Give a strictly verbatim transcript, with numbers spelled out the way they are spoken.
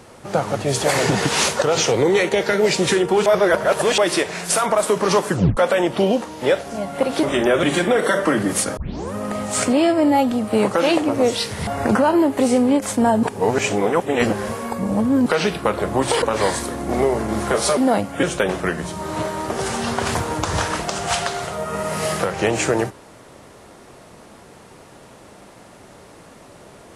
Так вот я сделаю. Хорошо. Ну, у меня, как, как обычно, ничего не получилось. Давайте. Сам простой прыжок в катании тулуп. Нет? Нет. Перекидной. Нет, перекидной. Как прыгается? С левой ноги перепрыгиваешь. Главное приземлиться надо. Очень, ну, у меня... Покажите, партнер, будьте, пожалуйста. Ну, сам перестань прыгать. Так, я ничего не...